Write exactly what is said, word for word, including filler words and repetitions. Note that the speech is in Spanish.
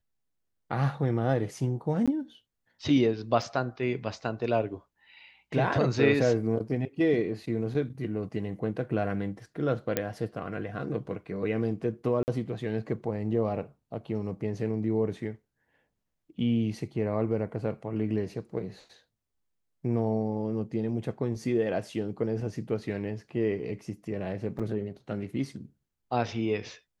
Ah, jue madre, ¿cinco años? Sí, es bastante, bastante largo. Claro, pero o sea, Entonces, uno tiene que, si uno se ti- lo tiene en cuenta claramente, es que las parejas se estaban alejando, porque obviamente todas las situaciones que pueden llevar a que uno piense en un divorcio y se quiera volver a casar por la iglesia, pues no, no tiene mucha consideración con esas situaciones que existiera ese procedimiento tan difícil. así es.